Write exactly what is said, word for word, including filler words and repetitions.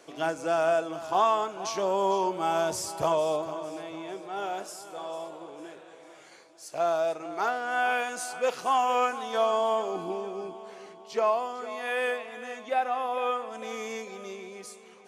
غزل خوان شو مستانه مستانه، سرمست بخوان یاهو جای نگرانی نیست.